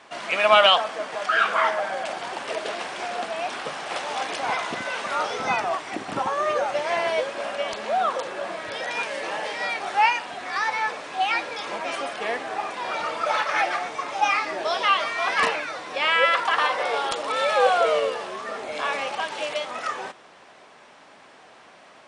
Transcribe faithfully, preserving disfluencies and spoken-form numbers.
Give me the barbell. Don't be so scared. Both hands, both hands. Yeah. All right, come, David.